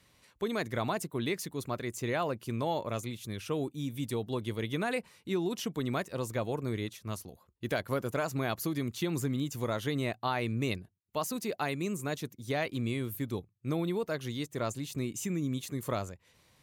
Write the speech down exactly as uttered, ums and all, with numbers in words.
Понимать грамматику, лексику, смотреть сериалы, кино, различные шоу и видеоблоги в оригинале и лучше понимать разговорную речь на слух. Итак, в этот раз мы обсудим, чем заменить выражение I mean. По сути, I mean значит «я имею в виду», но у него также есть различные синонимичные фразы.